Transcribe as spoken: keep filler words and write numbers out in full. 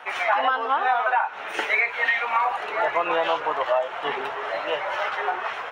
কিমান হয়? এখন নিৰান্নব্বৈ টকা এক কেজি।